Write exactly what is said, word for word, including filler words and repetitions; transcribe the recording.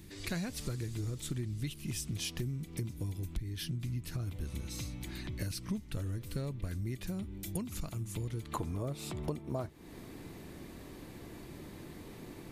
Kai Herzberger gehört zu den wichtigsten Stimmen im europäischen Digitalbusiness. Er ist Group Director bei Meta und verantwortet Commerce und Marketing.